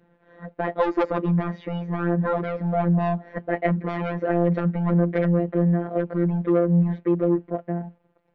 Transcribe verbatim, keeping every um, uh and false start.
But also for industries, uh, nowadays more and more uh, employers are jumping on the bandwagon uh, according to a newspaper report. Uh,